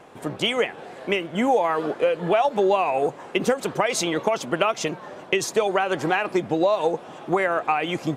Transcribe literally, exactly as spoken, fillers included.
For D RAM, I mean, you are uh, well below, in terms of pricing, your cost of production is still rather dramatically below where uh, you can